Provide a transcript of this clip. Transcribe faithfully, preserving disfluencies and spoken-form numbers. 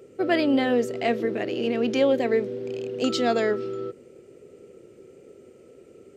Everybody knows everybody. You know, we deal with every each other